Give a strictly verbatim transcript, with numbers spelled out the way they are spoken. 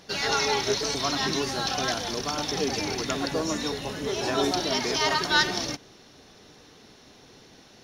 Van, aki hozzá a saját lovát, és oda megy a nagyobb, de ő nem bér.